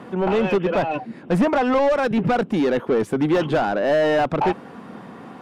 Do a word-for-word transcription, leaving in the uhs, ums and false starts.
Il momento eh, di par- mi sembra l'ora di partire questa, di viaggiare. Eh, a partire...